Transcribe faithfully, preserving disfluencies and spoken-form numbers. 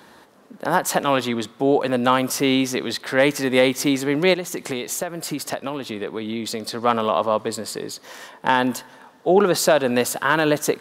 And that technology was bought in the nineties, it was created in the eighties. I mean, realistically, it's seventies technology that we're using to run a lot of our businesses. And all of a sudden, this analytic